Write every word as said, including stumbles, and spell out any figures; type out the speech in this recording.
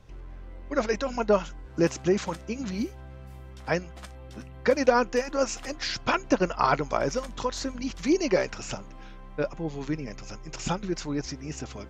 Oder vielleicht doch mal das Let's Play von irgendwie ein Kandidat der etwas entspannteren Art und Weise und trotzdem nicht weniger interessant. Äh, apropos weniger interessant. Interessant wird es wohl jetzt die nächste Folge.